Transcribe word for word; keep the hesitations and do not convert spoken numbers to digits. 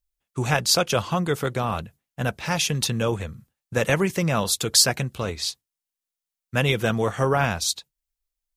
who had such a hunger for God and a passion to know Him that everything else took second place. Many of them were harassed.